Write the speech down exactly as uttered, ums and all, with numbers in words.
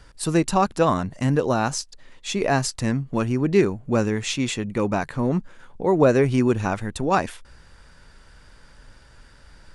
So they talked on, and at last she asked him what he would do, whether she should go back home, or whether he would have her to wife.